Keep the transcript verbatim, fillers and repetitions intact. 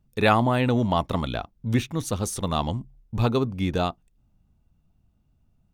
രാമായണവും മാത്രമല്ല വിഷ്ണു സഹസ്രനാമം, ഭഗവദ്ഗീത